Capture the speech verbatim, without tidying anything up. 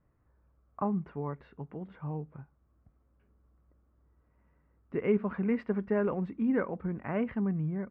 antwoord op ons hopen. De evangelisten vertellen ons ieder op hun eigen manier